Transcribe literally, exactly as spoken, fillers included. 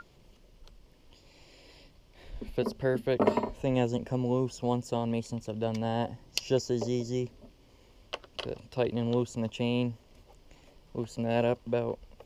Fits perfect. Thing hasn't come loose once on me since I've done that. It's just as easy to tighten and loosen the chain. Loosen that up about